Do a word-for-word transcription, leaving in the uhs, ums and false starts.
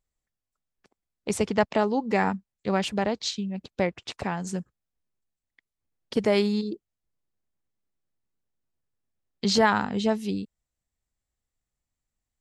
Esse aqui dá pra alugar. Eu acho baratinho aqui perto de casa. Que daí já, já vi.